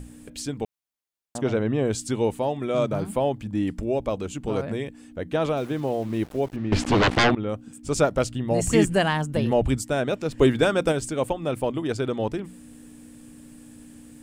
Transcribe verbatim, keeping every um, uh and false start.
la piscine pour parce que j'avais mis un styrofoam là, mm-hmm. dans le fond, puis des poids par-dessus pour ah, le tenir. Ouais. Fait que quand j'ai enlevé mon, mes poids puis mes styrofoams, là, ça, ça parce qu'ils m'ont pris, ils m'ont pris du temps à mettre. Là. C'est pas évident de mettre un styrofoam dans le fond de l'eau, ils essaient de monter.